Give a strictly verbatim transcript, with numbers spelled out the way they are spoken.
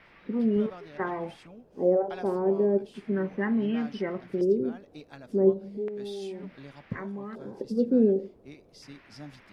destruir, tal. Aí ela fala de financiamento que ela fez, mas a mãe, tipo assim,